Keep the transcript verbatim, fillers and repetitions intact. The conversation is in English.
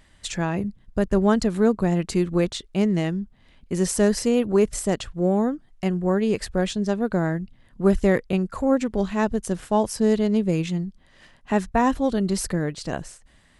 tried, but the want of real gratitude which, in them, is associated with such warm and wordy expressions of regard, with their incorrigible habits of falsehood and evasion, have baffled and discouraged us.